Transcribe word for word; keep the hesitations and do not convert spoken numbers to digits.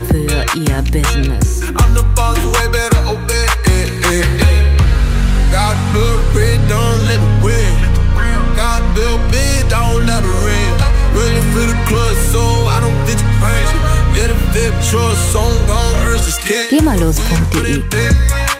für ihr Business. I'm the boss, way better obey. God built big, don't let me win. God built big, don't let me ring. Really for the club, so I don't think you crazy. Yeah, the big trust, song gon' urge this kid. Geh mal los punkt de